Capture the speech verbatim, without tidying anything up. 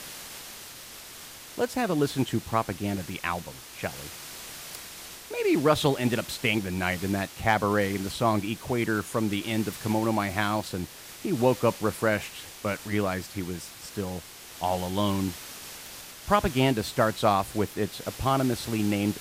Let's have a listen to Propaganda, the album, shall we? Maybe Russell ended up staying the night in that cabaret in the song Equator from the end of Kimono My House, and he woke up refreshed, but realized he was still all alone. Propaganda starts off with its eponymously named